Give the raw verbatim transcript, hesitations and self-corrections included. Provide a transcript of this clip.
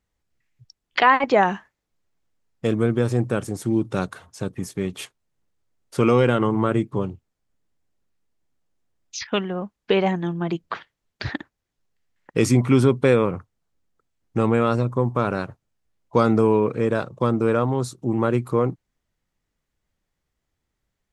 Calla. Él vuelve a sentarse en su butaca, satisfecho. Solo verán a un maricón. Solo verano, marico. Es incluso peor. No me vas a comparar. Cuando era, cuando éramos un maricón,